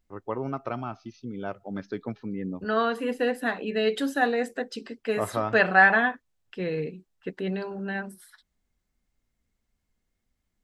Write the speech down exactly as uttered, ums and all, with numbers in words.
Recuerdo una trama así similar, o me estoy confundiendo. No, sí es esa. Y de hecho sale esta chica que es Ajá. súper rara, que, que tiene unas